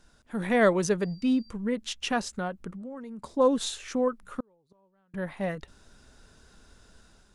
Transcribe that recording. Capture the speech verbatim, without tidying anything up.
Her hair was of a deep, rich chestnut, but worn in close, short curls all round her head.